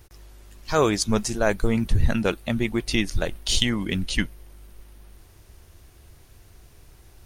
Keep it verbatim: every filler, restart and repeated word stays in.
How is Mozilla going to handle ambiguities like Q in Q?